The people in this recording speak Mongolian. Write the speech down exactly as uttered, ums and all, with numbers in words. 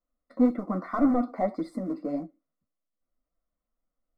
тэр түүхэнд харан мөр тарьж ирсэн билээ.